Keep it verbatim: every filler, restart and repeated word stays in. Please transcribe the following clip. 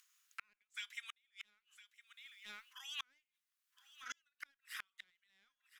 อ่านหนังสือพิมพ์วันนี้หรือยังหนังสือพิมพ์วันนี้หรือยังรู้ไหมรู้ไหมมันกลายเป็นข่าวใหญ่ไปแล้ว